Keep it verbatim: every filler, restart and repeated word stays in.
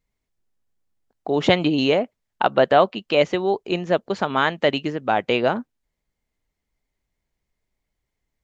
Question यही है। अब बताओ कि कैसे वो इन सबको समान तरीके से बांटेगा।